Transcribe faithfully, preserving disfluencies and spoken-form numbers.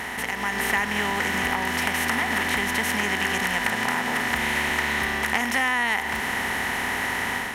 and First Samuel in the Old Testament, which is just near the beginning of the Bible. And uh,